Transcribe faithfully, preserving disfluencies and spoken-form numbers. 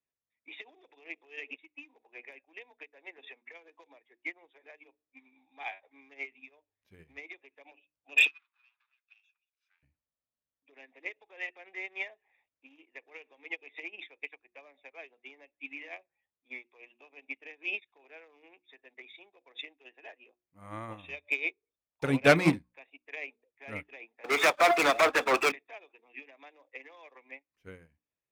Y segundo, porque no hay poder adquisitivo, porque calculemos que también los empleados de comercio tienen un salario medio, sí. medio que estamos durante la época de pandemia, y de acuerdo al convenio que se hizo, aquellos que estaban cerrados y no tenían actividad, y por el doscientos veintitrés bis cobraron un setenta y cinco por ciento del salario. Ah. O sea que treinta mil. Casi treinta, casi treinta. De esa parte, una parte aportó el Estado, que nos dio una mano enorme. Sí.